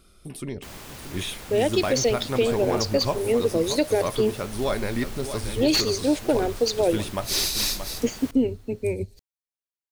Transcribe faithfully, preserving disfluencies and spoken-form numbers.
funktioniert. Ich, diese beiden Platten habe ich auch immer noch im Kopf. Das, das, das war für mich halt so ein Erlebnis, dass ich wusste, das will ich machen.